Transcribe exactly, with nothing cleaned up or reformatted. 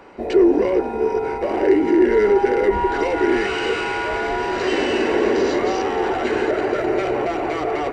To run, I hear them coming.